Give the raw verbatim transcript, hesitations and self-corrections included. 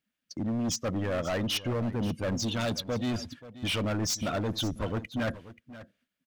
Innenminister, wie er reinstürmte mit seinen Sicherheitsbodies, die Journalisten alle zu Verrückten